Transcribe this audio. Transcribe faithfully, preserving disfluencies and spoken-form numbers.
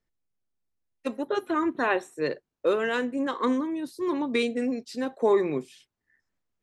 İşte bu da tam tersi. Öğrendiğini anlamıyorsun ama beyninin içine koymuş.